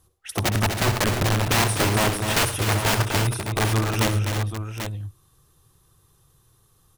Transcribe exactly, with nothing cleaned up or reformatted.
чтобы конфликт рекомендовался являться частью доклада Комиссии по разоружению.